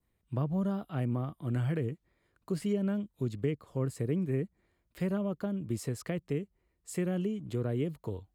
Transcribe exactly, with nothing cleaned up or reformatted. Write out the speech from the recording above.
ᱵᱟᱵᱚᱨᱟᱜ ᱟᱭᱢᱟ ᱚᱱᱚᱬᱦᱮ ᱠᱩᱥᱤᱭᱟᱱᱟᱜ ᱩᱡᱵᱮᱠ ᱦᱚᱲ ᱥᱮᱨᱮᱧ ᱨᱮ ᱯᱷᱮᱨᱟᱣ ᱟᱠᱟᱱ, ᱵᱤᱥᱮᱥ ᱠᱟᱭᱛᱮ ᱥᱮᱨᱟᱞᱤ ᱡᱳᱨᱟᱭᱮᱵᱷ ᱠᱚ ᱾